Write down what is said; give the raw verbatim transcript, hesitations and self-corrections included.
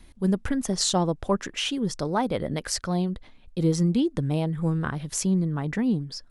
When the princess saw the portrait, she was delighted and exclaimed, "It is indeed the man whom I have seen in my dreams."